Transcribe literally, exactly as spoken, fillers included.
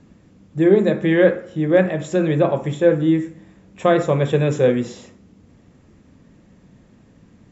during that period he went absent without official leave thrice from National Service